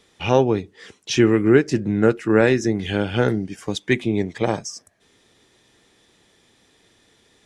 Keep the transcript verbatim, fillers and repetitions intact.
hallway, she regretted not raising her hand before speaking in class.